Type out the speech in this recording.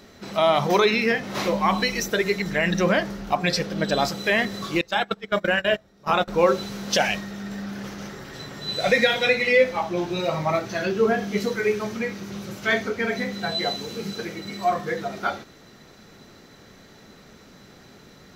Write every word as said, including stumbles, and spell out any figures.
आ, हो रही है, तो आप भी इस तरीके की ब्रांड जो है अपने क्षेत्र में चला सकते हैं। ये चाय पत्ती का ब्रांड है भारत गोल्ड चाय। अधिक जानकारी के लिए आप लोग हमारा चैनल जो है केशव ट्रेडिंग कंपनी सब्सक्राइब करके रखें, ताकि आप लोग को इसी तरीके की और अपडेट लगातार